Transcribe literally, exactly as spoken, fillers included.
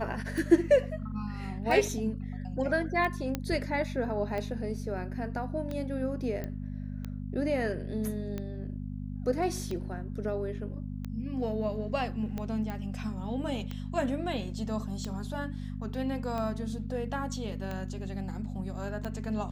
啊，还行。摩登家庭最开始我还是很喜欢看，到后面就有点有点嗯不太喜欢，不知道为什么。嗯，我我我把摩登家庭看完，我每我感觉每一季都很喜欢。虽然我对那个就是对大姐的这个这个男朋友，呃，他这个老